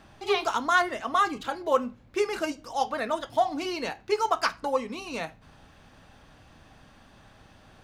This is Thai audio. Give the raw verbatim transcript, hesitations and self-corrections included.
พี่เคนกับอาม่าที่ไหนอาม่าอยู่ชั้นบนพี่ไม่เคยออกไปไหนนอกจากห้องพี่เนี่ยพี่ก็มากักตัวอยู่นี่ไง